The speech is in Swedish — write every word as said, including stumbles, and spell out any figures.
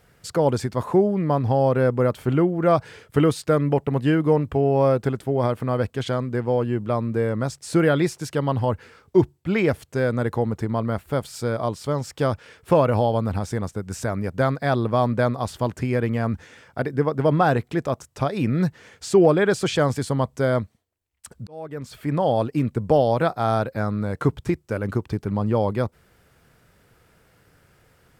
skadesituation. Man har börjat förlora. Förlusten borta mot Djurgården på Tele två här för några veckor sedan, det var ju bland det mest surrealistiska man har upplevt när det kommer till Malmö F F:s allsvenska förehavanden den här senaste decenniet. Den elvan, den asfalteringen, det var, det var märkligt att ta in. Således så känns det som att eh, dagens final inte bara är en kupptitel, en kupptitel man jagat